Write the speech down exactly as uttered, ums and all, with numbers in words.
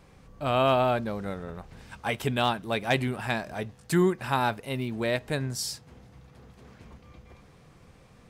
Uh, no, no, no, no. I cannot, like, I don't have, I don't have any weapons.